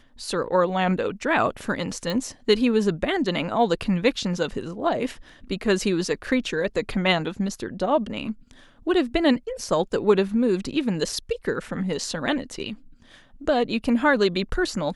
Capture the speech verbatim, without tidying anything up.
Sir Orlando Drought, for instance, that he was abandoning all the convictions of his life because he was a creature at the command of Mister Daubeny, would have been an insult that would have moved even the Speaker from his serenity. But you can hardly be personal